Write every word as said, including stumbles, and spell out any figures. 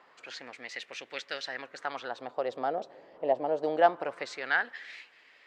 Los próximos meses, por supuesto, sabemos que estamos en las mejores manos, en las manos de un gran profesional